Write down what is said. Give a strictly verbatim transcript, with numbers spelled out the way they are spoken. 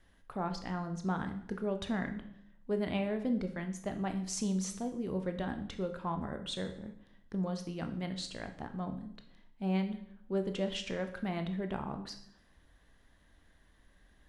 crossed Alan's mind, the girl turned, with an air of indifference that might have seemed slightly overdone to a calmer observer than was the young minister at that moment, and, with a gesture of command to her dogs,